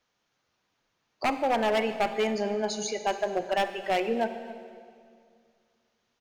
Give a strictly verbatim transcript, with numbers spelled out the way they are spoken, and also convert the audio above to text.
Com poden haver-hi patents en una societat democràtica i una